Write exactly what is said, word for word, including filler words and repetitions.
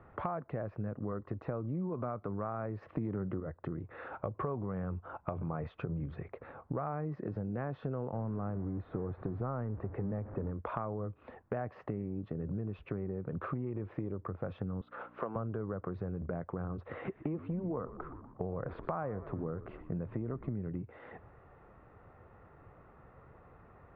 podcast network to tell you about the Rise Theater Directory, a program of Maestro Music. Rise is a national online resource designed to connect and empower backstage and administrative and creative theater professionals from underrepresented backgrounds. If you work or aspire to work in the theater community,